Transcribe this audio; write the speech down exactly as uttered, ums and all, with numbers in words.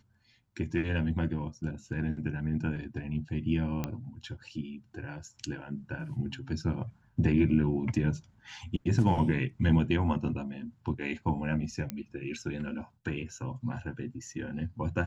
que estudié la misma que vos, de hacer entrenamiento de tren inferior, mucho hip thrust, levantar mucho peso de glúteos. Y eso como que me motiva un montón también, porque es como una misión, ¿viste? Ir subiendo los pesos, más repeticiones. Vos estás